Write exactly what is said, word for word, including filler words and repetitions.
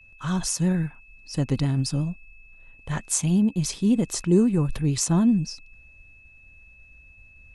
"Ah, sir," said the damsel, "that same is he that slew your three sons."